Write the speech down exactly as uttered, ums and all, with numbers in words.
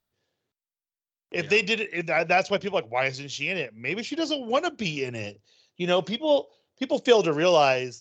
If yeah. they did it, that's why people are like, why isn't she in it? Maybe she doesn't want to be in it. You know, people people fail to realize